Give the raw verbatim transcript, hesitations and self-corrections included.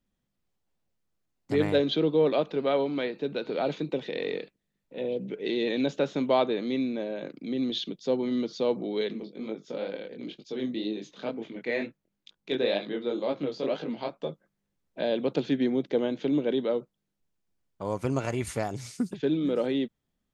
بيبدا تمام. ينشروا جوه القطر بقى، وهم تبدا تبقى عارف انت الخ... آه، ب- آه، الناس تقسم بعض، مين آه، مين مش متصاب ومين متصاب، واللي مش متصابين بيستخبوا في مكان كده يعني. بيفضل لغايه ما يوصلوا اخر محطه، آه، البطل فيه بيموت كمان. فيلم غريب قوي، هو فيلم غريب فعلا. فيلم رهيب.